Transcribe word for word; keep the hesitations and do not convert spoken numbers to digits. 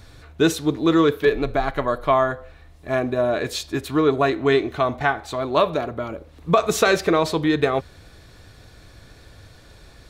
This would literally fit in the back of our car, and uh, it's, it's really lightweight and compact, so I love that about it. But the size can also be a down.